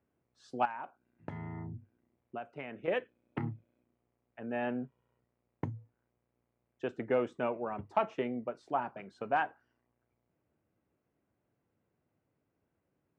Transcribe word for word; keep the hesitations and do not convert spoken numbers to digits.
slap, left hand hit, and then just a ghost note where I'm touching but slapping. So that